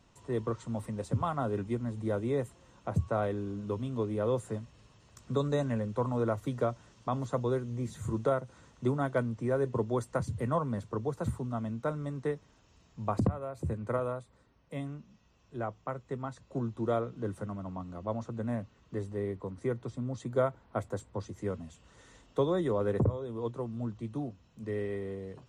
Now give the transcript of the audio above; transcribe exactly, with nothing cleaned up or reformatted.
este próximo fin de semana, del viernes día diez hasta el domingo día doce, donde en el entorno de la FICA vamos a poder disfrutar de una cantidad de propuestas enormes, propuestas fundamentalmente basadas, centradas en la parte más cultural del fenómeno manga. Vamos a tener desde conciertos y música hasta exposiciones. Todo ello aderezado de otra multitud de